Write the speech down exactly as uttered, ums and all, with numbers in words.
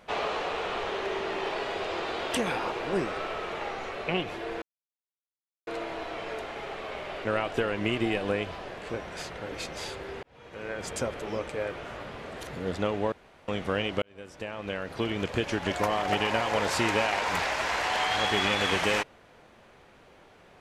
Golly. Mm. They're out there immediately. Goodness gracious. That's tough to look at. There's no work for anybody that's down there, including the pitcher DeGrom. You do not want to see that. That'll be the end of the day.